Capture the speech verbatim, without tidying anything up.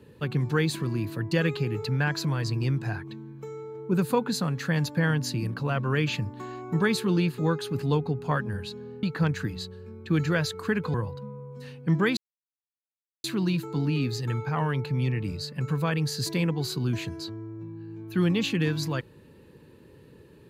like Embrace Relief, are dedicated to maximizing impact. With a focus on transparency and collaboration, Embrace Relief works with local partners in countries to address critical world. Embrace Relief believes in empowering communities and providing sustainable solutions. Through initiatives like